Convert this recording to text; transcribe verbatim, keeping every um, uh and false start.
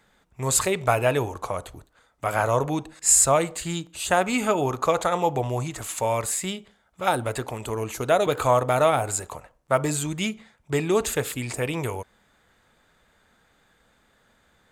نسخه بدل اورکات بود و قرار بود سایتی شبیه اورکات اما با محیط فارسی و البته کنترل شده رو به کاربرا عرضه کنه و به زودی به لطف فیلترینگ